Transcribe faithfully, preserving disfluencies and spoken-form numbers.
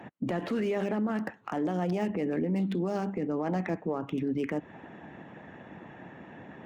Datu diagramak aldagaiak edo elementuak edo banakakoak irudikatzen.